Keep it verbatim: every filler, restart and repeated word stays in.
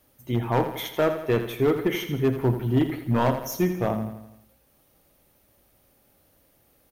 Die Hauptstadt der türkischen Republik Nordzypern.